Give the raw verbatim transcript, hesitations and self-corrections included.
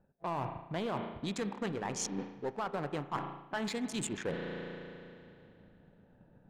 哦，没有，一阵困意来袭，我挂断了电话，翻身继续睡。